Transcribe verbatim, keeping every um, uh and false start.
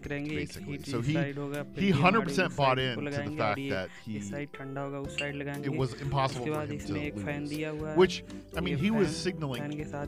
basically. So he he one hundred percent bought in to the fact that he it was impossible for him to lose. Which, I mean, he was signaling